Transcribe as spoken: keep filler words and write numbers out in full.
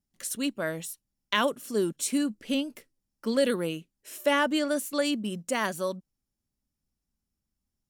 sweepers out flew two pink, glittery, fabulously bedazzled